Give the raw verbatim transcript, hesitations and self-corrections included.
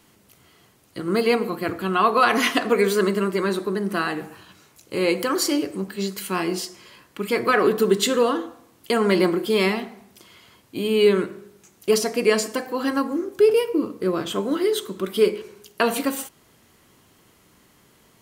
Eu não me lembro qual era o canal agora, porque justamente não tem mais o comentário. É, então não sei como que a gente faz, porque agora o YouTube tirou, eu não me lembro quem é, e essa criança está correndo algum perigo, eu acho, algum risco, porque ela fica...